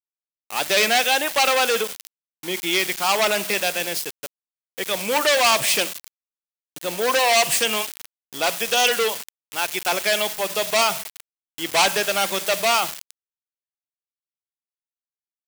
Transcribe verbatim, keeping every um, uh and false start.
అదైనా కానీ పర్వాలేదు, మీకు ఏది కావాలంటే అదనే సిద్ధం. ఇక మూడవ ఆప్షన్ ఇక మూడవ ఆప్షను లబ్ధిదారుడు నాకు ఈ తలకాయ నొప్పి వద్దబ్బా, ఈ బాధ్యత నాకు వద్దబ్బా,